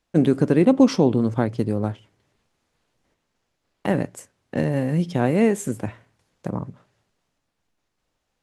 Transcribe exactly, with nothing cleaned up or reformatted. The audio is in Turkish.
Göründüğü kadarıyla boş olduğunu fark ediyorlar. Evet. Ee, hikaye sizde. Devamı.